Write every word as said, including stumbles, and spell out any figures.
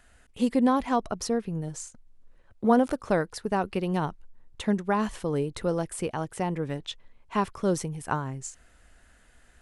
He could not help observing this. One of the clerks, without getting up, turned wrathfully to Alexey Alexandrovitch, half closing his eyes.